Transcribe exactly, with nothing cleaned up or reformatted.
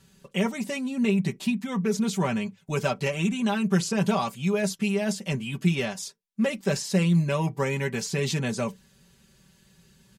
Everything you need to keep your business running with up to eighty-nine percent off U S P S and U P S. Make the same no-brainer decision as a